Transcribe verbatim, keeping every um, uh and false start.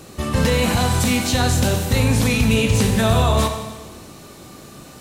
They help teach us the things we need to know.